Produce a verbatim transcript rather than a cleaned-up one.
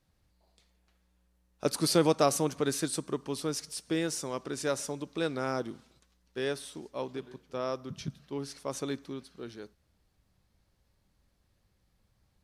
A discussão e votação de pareceres sobre proposições que dispensam a apreciação do plenário. Peço ao deputado Tito Torres que faça a leitura dos projetos.